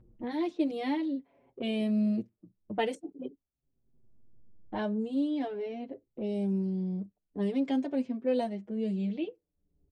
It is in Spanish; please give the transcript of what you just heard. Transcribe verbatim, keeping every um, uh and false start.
Ah, genial. Em, parece que a mí, a ver, em, a mí me encanta, por ejemplo, las de Estudio Ghibli.